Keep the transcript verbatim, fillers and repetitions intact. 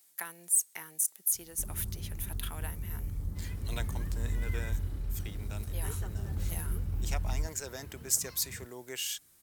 ganz ernst. Bezieh das auf dich und vertraue deinem Herrn. Und dann kommt der innere Frieden dann. Ja. Ja. Ich habe eingangs erwähnt, du bist ja psychologisch